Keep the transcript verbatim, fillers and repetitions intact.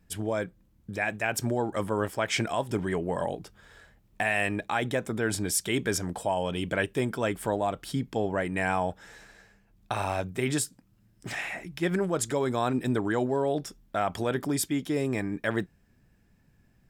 what that that's more of a reflection of the real world. And I get that there's an escapism quality, but I think like for a lot of people right now, uh, they just, given what's going on in the real world, uh, politically speaking, and every,